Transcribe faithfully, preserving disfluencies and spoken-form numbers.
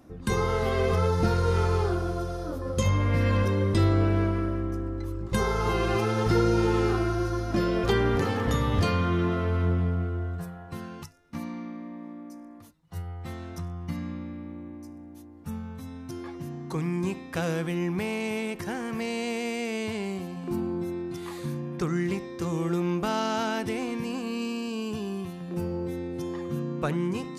കുഞ്ഞിക്കവിൾ മേഘമേ തുള്ളിത്തുളുമ്പാതെ നീ പഞ്ഞി